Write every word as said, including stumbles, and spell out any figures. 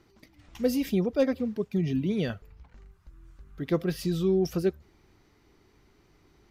Mas enfim, eu vou pegar aqui um pouquinho de linha, porque eu preciso fazer